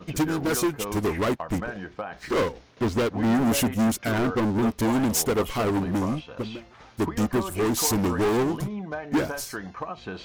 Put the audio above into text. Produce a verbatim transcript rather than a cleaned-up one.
Continue message to the right people. So, does that mean we should use Ant on LinkedIn instead of hiring me, the, the deepest voice in the world? Yes.